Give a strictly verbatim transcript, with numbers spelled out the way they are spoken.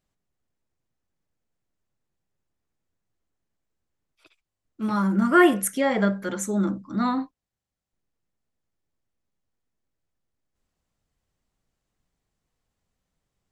まあ、長い付き合いだったらそうなのかな。